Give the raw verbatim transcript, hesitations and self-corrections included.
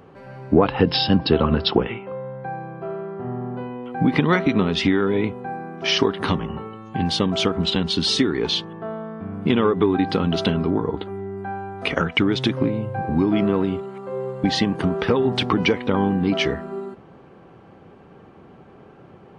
What had sent it on its way? We can recognize here a shortcoming, in some circumstances serious, in our ability to understand the world. Characteristically, willy-nilly, we seem compelled to project our own nature